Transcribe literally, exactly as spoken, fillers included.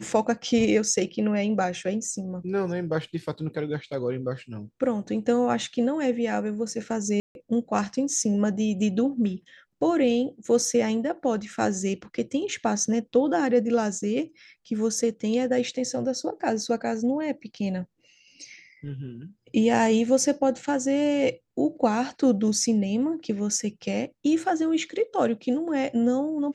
Foca que eu sei que não é embaixo, é em cima. Não, não é embaixo, de fato, eu não quero gastar agora embaixo, não. Pronto, então eu acho que não é viável você fazer um quarto em cima de, de dormir. Porém, você ainda pode fazer, porque tem espaço, né? Toda a área de lazer que você tem é da extensão da sua casa. Sua casa não é pequena. Uhum. E aí você pode fazer o quarto do cinema que você quer e fazer um escritório, que não é, não, não